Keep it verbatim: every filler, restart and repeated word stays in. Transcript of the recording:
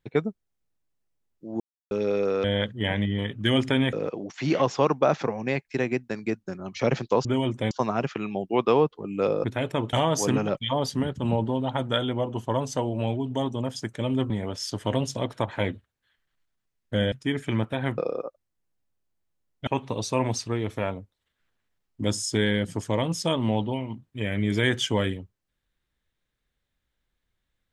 كده. و- آه، يعني دول تانية. وفي آثار بقى فرعونية كتيرة جدا جدا. أنا مش عارف أنت دول تانية أصلا عارف الموضوع دوت ولا بتاعتها بت... اه ولا سمعت لأ. اه سمعت الموضوع ده، حد قال لي برضو فرنسا، وموجود برضو نفس الكلام ده بنية، بس فرنسا اكتر حاجة. آه، كتير في المتاحف بيحط آثار مصرية فعلا. بس آه، في فرنسا الموضوع يعني زايد شوية.